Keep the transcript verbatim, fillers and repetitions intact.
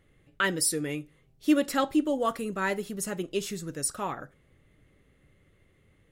I'm assuming, he would tell people walking by that he was having issues with his car.